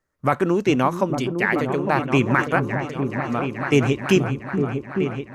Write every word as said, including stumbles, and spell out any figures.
Và cái núi tiền nó không chỉ trả cho chúng ta tiền mặt đó, mà tiền hiện kim.